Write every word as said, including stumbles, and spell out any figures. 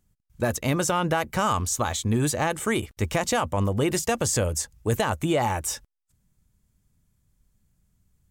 That's amazon.com slash news ad free to catch up on the latest episodes without the ads.